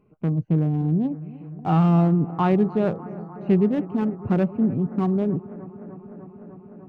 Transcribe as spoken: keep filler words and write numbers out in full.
Dolayısıyla yani. Amm, ayrıca çevirirken parasını insanların